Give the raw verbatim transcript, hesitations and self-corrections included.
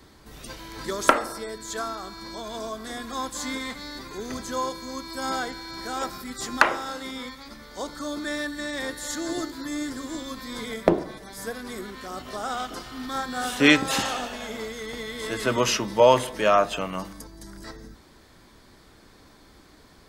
Još se sjećam one noći, u džoku taj kafić mali, oko mene čudni ljudi, crnim kapama na glavi. Se se boš u bos piaciono.